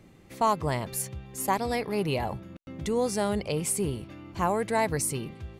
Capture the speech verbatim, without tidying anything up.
fog lamps, satellite radio, dual zone A C, power driver seat,